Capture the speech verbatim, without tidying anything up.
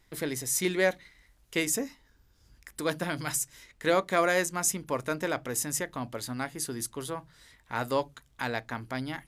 Muy felices. Silver, ¿qué dice? Tú cuéntame más. Creo que ahora es más importante la presencia como personaje y su discurso ad hoc a la campaña